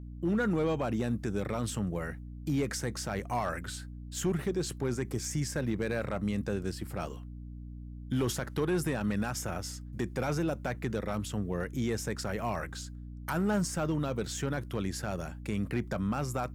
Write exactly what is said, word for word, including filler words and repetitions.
Una nueva variante de ransomware, E X X I ARGS, surge después de que CISA libera herramienta de descifrado. Los actores de amenazas detrás del ataque de ransomware E X X I ARGS han lanzado una versión actualizada que encripta más datos